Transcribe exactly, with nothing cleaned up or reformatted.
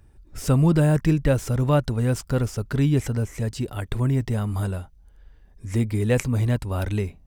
समुदायातील त्या सर्वात वयस्कर सक्रिय सदस्याची आठवण येते आम्हाला, जे गेल्याच महिन्यात वारले.